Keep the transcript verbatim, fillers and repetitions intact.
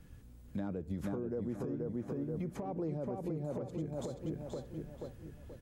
Now that you've now heard, that everything, you've heard everything, you probably, you have, probably a have a few questions. questions. questions.